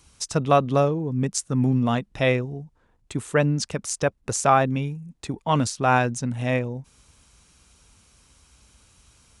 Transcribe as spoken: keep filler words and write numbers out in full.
To Ludlow amidst the moonlight pale, two friends kept step beside me, two honest lads in hail.